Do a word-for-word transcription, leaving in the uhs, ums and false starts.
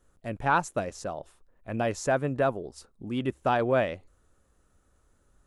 and past thyself, and thy seven devils leadeth thy way.